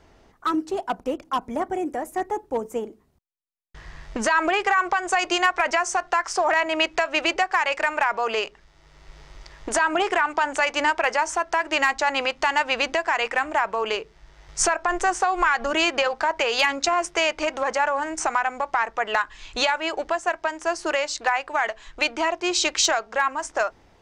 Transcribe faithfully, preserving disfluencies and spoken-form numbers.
आमचे अपडेट आपल्यापर्यंत सतत पोहोचेल। जांभळी ग्रामपंचायतीने प्रजासत्ताक सोहळ्यानिमित्त विविध कार्यक्रम राबवले। जांभळी ग्रामपंचायतीने प्रजासत्ताक दिनाच्या निमित्ताने विविध कार्यक्रम राबवले। सरपंच सौ माधुरी देवकाते यांच्या हस्ते येथे ध्वजारोहण समारंभ पार पडला। यावेळी उपसरपंच सुरेश गायकवाड, विद्यार्थी, शिक्षक, ग्रामस्थ